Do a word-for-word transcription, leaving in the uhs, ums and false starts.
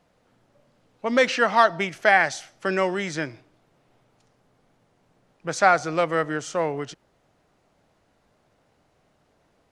What makes your heart beat fast for no reason besides the lover of your soul, which